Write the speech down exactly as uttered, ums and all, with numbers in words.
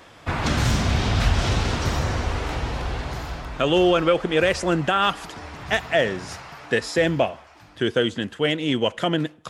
Hello and welcome to Wrestling Daft. It is December two thousand twenty. We're coming